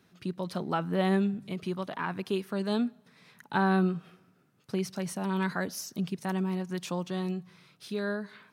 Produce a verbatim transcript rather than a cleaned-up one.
people to love them and people to advocate for them. Um, please place that on our hearts and keep that in mind of the children here.